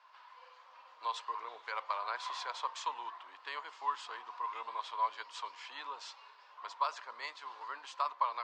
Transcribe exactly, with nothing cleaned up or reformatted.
Nosso programa Opera Paraná é sucesso absoluto e tem o reforço aí do Programa Nacional de Redução de Filas, mas basicamente o governo do estado do Paraná